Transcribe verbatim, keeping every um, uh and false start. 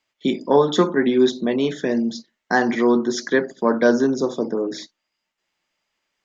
He also produced many films and wrote the script for dozens of others.